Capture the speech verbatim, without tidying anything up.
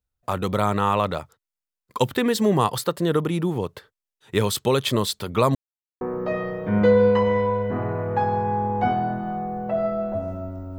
a dobrá nálada. K optimismu má ostatně dobrý důvod. Jeho společnost glamour